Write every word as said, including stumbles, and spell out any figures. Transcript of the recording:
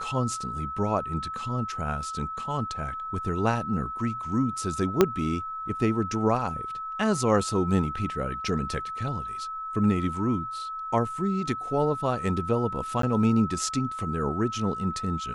constantly brought into contrast and contact with their Latin or Greek roots as they would be if they were derived, as are so many patriotic German technicalities, from native roots, are free to qualify and develop a final meaning distinct from their original intention.